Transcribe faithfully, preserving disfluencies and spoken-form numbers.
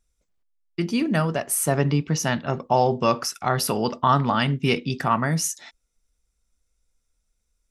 Did you know that seventy percent of all books are sold online via e-commerce?